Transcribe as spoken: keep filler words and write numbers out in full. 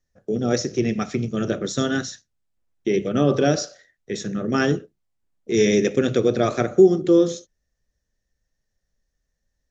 Uno a veces tiene más feeling con otras personas que con otras, eso es normal. Eh, después nos tocó trabajar juntos.